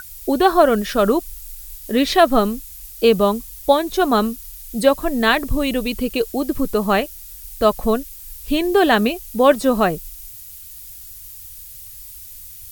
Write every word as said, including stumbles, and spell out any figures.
উদাহরণস্বরূপ, ঋষভম এবং পঞ্চমম যখন নাটভৈরবী থেকে উদ্ভূত হয়, তখন হিন্দোলামে বর্জ্য হয়।